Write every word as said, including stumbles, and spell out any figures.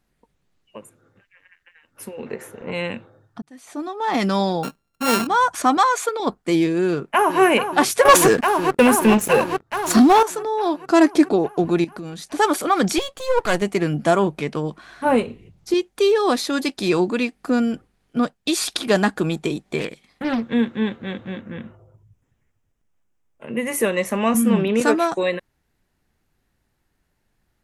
そうですね。私、その前の、サマー、サマースノーっていう、あ、はい。あ、知ってます？あ、知ってます、知ってます。サマースノーから結構、小栗くんして、多分そのまま ジーティーオー から出てるんだろうけど、はい。ジーティーオー は正直、小栗くんの意識がなく見ていて、うんうんうんうんうんうん。あれですよね、サマースのうん、耳サマー、が聞こえない。